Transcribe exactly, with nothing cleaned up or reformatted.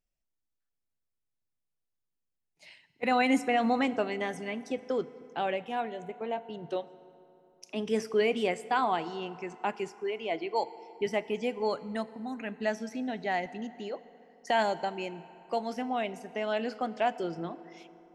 Pero bueno, espera un momento, me nace una inquietud. Ahora que hablas de Colapinto, ¿en qué escudería estaba y en qué, a qué escudería llegó? Y o sea, que llegó no como un reemplazo, sino ya definitivo. O sea, también cómo se mueve en este tema de los contratos, ¿no?